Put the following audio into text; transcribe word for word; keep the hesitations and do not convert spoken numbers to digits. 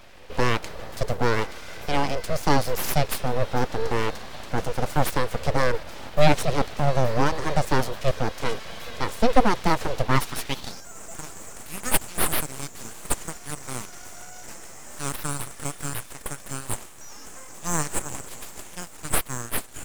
back to Dubai. You know, in two thousand six, when we brought them back, brought them for the first time for Qidam, we actually had over one hundred thousand people attend. Now think about that from Dubai's perspective.